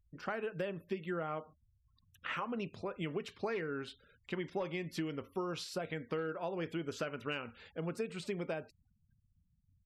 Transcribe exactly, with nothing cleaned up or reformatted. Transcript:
try to then figure out how many, play, you know, which players can we plug into in the first, second, third, all the way through the seventh round. And what's interesting with that